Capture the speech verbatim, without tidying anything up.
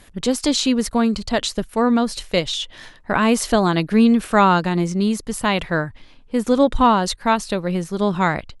But just as she was going to touch the foremost fish, her eyes fell on a green frog on his knees beside her. His little paws crossed over his little heart.